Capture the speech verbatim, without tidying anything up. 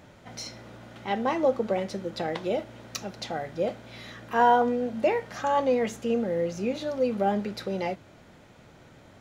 At my local branch of the Target, of Target, um, their Conair steamers usually run between